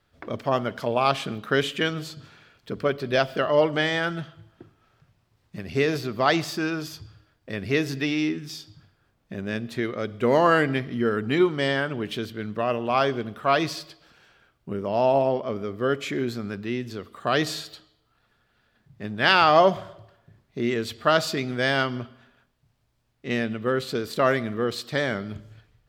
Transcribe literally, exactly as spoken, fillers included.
upon the Colossian Christians to put to death their old man and his vices and his deeds, and then to adorn your new man, which has been brought alive in Christ, with all of the virtues and the deeds of Christ. And now he is pressing them in verses, starting in verse ten,